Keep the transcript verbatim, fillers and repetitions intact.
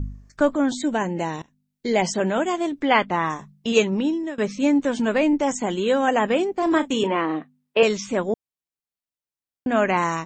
con su banda, La Sonora del Plata, y en mil novecientos noventa salió a la venta Matina, el segundo Sonora.